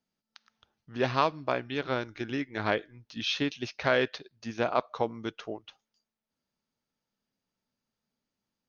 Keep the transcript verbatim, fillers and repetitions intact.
Wir haben bei mehreren Gelegenheiten die Schädlichkeit dieser Abkommen betont.